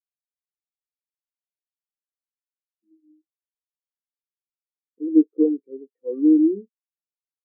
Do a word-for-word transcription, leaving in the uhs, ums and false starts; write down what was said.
음. 근데 그럼 결국 결론이